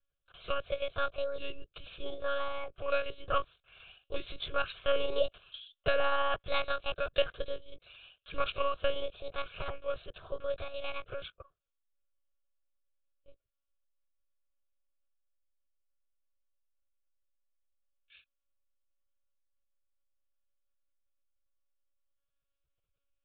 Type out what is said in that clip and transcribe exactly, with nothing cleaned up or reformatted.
Soit c'est les intérieurs qui finissent dans la, pour la résidence. Ou si tu marches cinq minutes de la plage en fait, perte de vue. Tu marches pendant cinq minutes, une passerelle, bon, c'est trop beau d'arriver à la plage, quoi.